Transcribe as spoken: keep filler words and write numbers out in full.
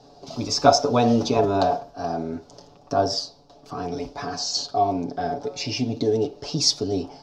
we discussed that when Gemma um, does finally pass on, uh, that she should be doing it peacefully